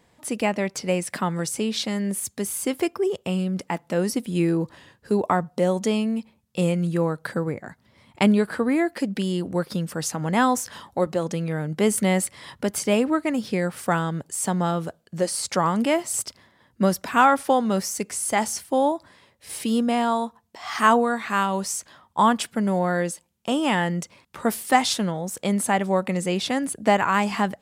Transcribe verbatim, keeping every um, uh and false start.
together today's conversations specifically aimed at those of you who are building in your career. And your career could be working for someone else or building your own business. But today we're going to hear from some of the strongest, most powerful, most successful female powerhouse entrepreneurs and professionals inside of organizations that I have